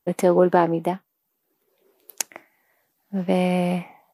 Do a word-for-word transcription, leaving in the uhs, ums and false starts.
الترول בעמידה. ו...